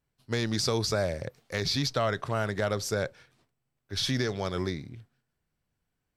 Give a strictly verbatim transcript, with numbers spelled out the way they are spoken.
made me so sad. And she started crying and got upset because she didn't want to leave.